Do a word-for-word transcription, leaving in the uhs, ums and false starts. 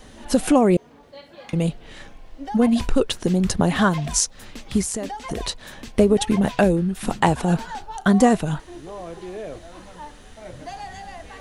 The Florian, when he put them into my hands, he said that they were to be my own forever and ever.